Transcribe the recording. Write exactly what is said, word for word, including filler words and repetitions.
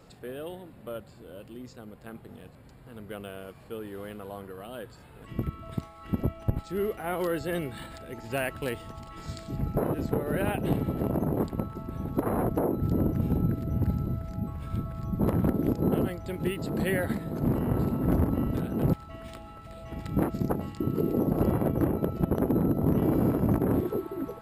spill, but at least I'm attempting it. And I'm gonna fill you in along the ride. Two hours in, exactly. This is where we're at. Huntington Beach Pier.